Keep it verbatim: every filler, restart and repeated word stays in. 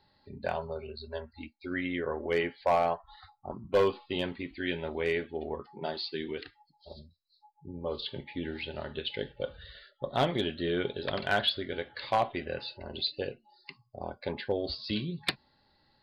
You can download it as an M P three or a WAV file. Um, both the M P three and the WAV will work nicely with um, most computers in our district. But what I'm going to do is I'm actually going to copy this, and I just hit uh, Control C,